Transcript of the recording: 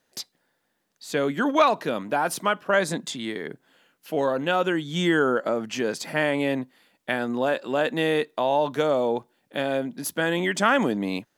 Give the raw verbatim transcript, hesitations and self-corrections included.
So you're welcome. That's my present to you for another year of just hanging and let letting it all go and spending your time with me.